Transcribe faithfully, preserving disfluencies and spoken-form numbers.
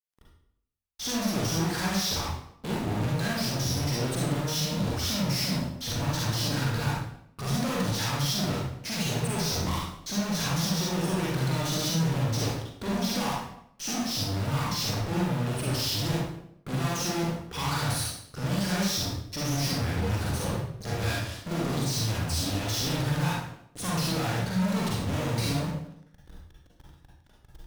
甚至有时候一开始啊，哎，我们单纯只是觉得这个东西有兴趣，想要尝试看看。可是到底尝试了，具体做什么，真的尝试之后会不会得到一些新的认证，都不知道。所以只能啊小规模的做实验。比方说 podcast， 可能一开始就是去买个麦克风，对不对？录个一集两集来实验看看，放出来看看到底有没有听。